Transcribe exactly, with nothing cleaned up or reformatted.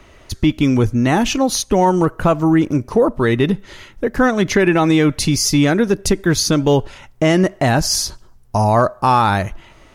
Speaking with National Storm Recovery Incorporated, they're currently traded on the O T C under the ticker symbol N S R I.